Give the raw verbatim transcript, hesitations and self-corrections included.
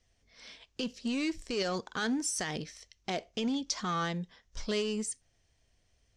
If you feel unsafe at any time, please